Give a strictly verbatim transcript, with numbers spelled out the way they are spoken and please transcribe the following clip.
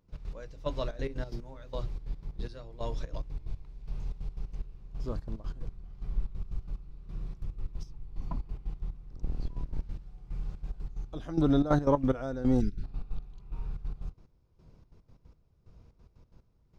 ويتفضل علينا بالموعظة جزاه الله خيرا. جزاك الله خير. الحمد لله رب العالمين.